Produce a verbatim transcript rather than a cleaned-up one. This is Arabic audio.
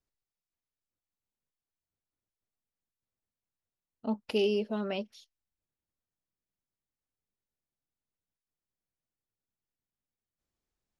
اوكي فهماكي.